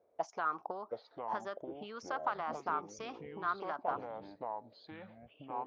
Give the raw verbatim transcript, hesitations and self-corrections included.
अलैहिस्सलाम को हज़रत यूसुफ अलैहिस्सलाम से ना मिला था।